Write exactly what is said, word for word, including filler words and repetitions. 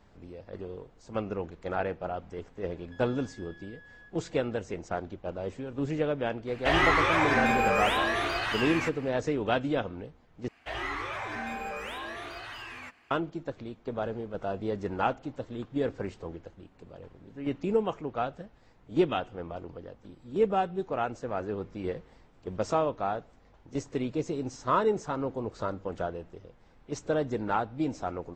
दिया है, जो समंदरों के किनारे पर आप देखते हैं कि दलदल सी होती है, उसके अंदर से इंसान की पैदाइश हुई। और दूसरी जगह बयान किया कि जमीन से तुम्हें ऐसे ही उगा दिया हमने। इंसान की तख्लीक के बारे में बता दिया, जन्नात की तख्लीक भी और फरिश्तों की तख्लीक के बारे में भी। तो ये तीनों मखलूक़ात हैं, ये बात हमें मालूम हो जाती है। ये बात भी कुरान से वाज़ेह होती है कि बसा औक़ात जिस तरीके से इंसान इंसानों को नुकसान पहुंचा देते हैं, इस तरह जन्नात भी इंसानों को